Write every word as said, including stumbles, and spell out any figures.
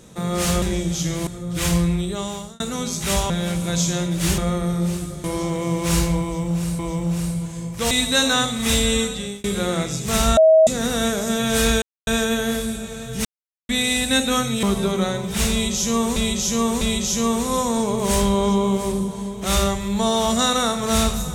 دنیا هنوز داره قشنگه گاهی دلم میگیره از بچه میبینه دنیا دورنگی شو اما هرم رفت